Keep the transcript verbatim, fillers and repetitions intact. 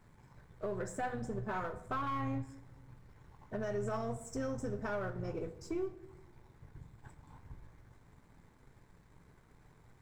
over seven to the power of five, and that is all still to the power of negative two.